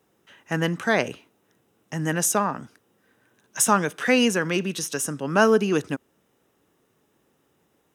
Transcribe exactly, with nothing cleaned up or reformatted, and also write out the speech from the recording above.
and then pray, and then a song. A song of praise, or maybe just a simple melody with no